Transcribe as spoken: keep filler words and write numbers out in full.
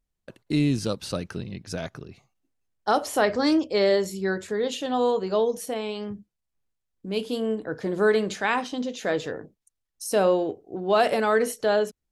What is upcycling exactly? Upcycling is your traditional, the old saying, making or converting trash into treasure. So what an artist does